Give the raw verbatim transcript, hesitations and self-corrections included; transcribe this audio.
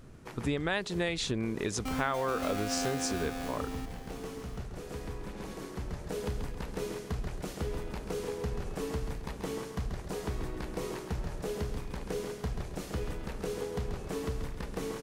But the imagination is a power of the sensitive part.